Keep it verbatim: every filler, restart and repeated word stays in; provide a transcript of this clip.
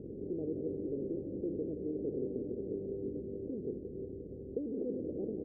সীমাবদ্ধ জীবনকে সেই কথা পৌঁছে ফেলেছেন। কিন্তু এই বিষয়টা